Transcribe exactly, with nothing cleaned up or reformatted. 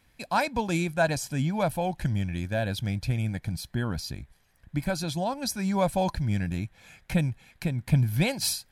I believe that it's the U F O community that is maintaining the conspiracy. Because as long as the U F O community can can convince